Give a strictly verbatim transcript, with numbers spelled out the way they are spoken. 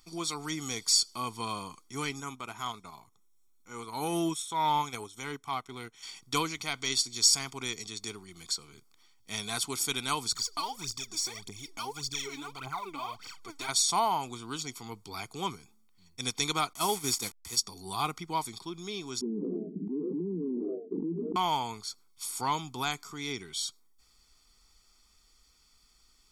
was a remix of uh, You Ain't Nothing But a Hound Dog. It was an old song that was very popular. Doja Cat basically just sampled it and just did a remix of it. And that's what fit in Elvis, because Elvis did the same thing. He, Elvis did You Ain't Nothing But a Hound Dog, but that song was originally from a black woman. And the thing about Elvis that pissed a lot of people off, including me, was songs from black creators.